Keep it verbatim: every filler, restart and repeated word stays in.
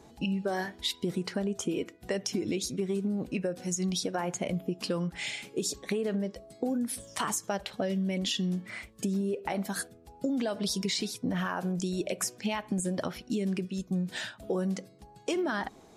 über Spiritualität. Natürlich, wir reden über persönliche Weiterentwicklung. Ich rede mit unfassbar tollen Menschen, die einfach unglaubliche Geschichten haben, die Experten sind auf ihren Gebieten und immer